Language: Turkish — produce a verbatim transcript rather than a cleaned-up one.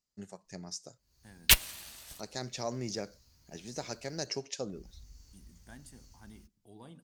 En ufak temasta. Evet. Hakem çalmayacak. Yani bizde hakemler çok çalıyorlar. Bence hani olayın